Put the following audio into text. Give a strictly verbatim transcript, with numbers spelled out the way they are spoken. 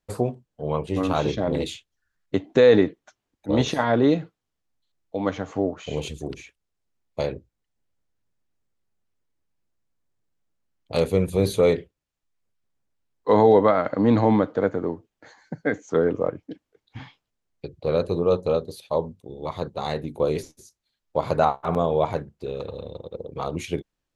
شافه وما ما مشيش مشيش عليه، عليه. ماشي. التالت مشي كويس. عليه وما وما شافوش. شافوش. حلو. ايوه، فين فين السؤال؟ وهو بقى مين هم التلاتة دول؟ السؤال صحيح. التلاتة دول تلاتة صحاب، وواحد عادي كويس، واحد أعمى، وواحد آه، معلوش